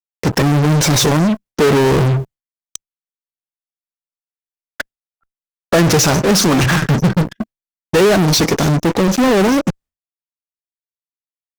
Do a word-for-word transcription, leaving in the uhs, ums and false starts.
que tenga buen sazón, pero para empezar es una. De ella no sé qué tanto confía, ¿verdad?